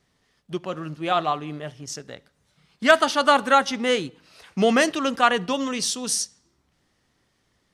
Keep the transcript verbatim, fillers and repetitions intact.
după rânduiala lui Melchisedec. Iată așadar, dragii mei, momentul în care Domnul Iisus